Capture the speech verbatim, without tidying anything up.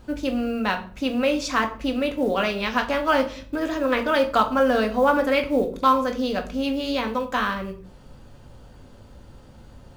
พิมพ์แบบพิมพ์ไม่ชัดพิมพ์ไม่ถูกอะไรอย่างเงี้ยค่ะแก้มก็เลยไม่รู้จะทำยังไงก็เลยก๊อปมาเลยเพราะว่ามันจะได้ถูกต้องสักทีกับที่พี่แยมต้องการ